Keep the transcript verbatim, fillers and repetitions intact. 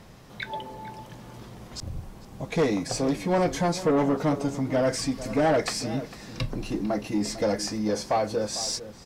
Okay, so if you want to transfer over content from Galaxy to Galaxy, in my case Galaxy S five, S